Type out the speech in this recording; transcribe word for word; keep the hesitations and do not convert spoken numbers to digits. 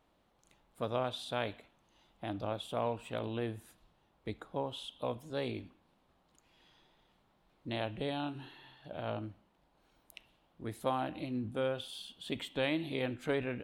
for thy sake, and thy soul shall live because of thee. Now down, um, we find in verse sixteen, he entreated